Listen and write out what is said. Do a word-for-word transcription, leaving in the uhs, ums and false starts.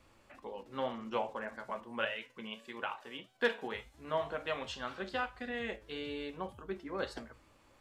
ecco, non gioco neanche a Quantum Break, quindi figuratevi. Per cui non perdiamoci in altre chiacchiere e il nostro obiettivo è sempre